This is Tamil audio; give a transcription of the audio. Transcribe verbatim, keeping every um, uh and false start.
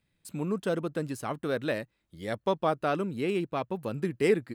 முன்னூற்று அறுபத்து ஐந்து சாஃப்ட்வேர்ல எப்ப பார்த்தாலும் ஏஐ பாப்அப் வந்துகிட்டே இருக்கு.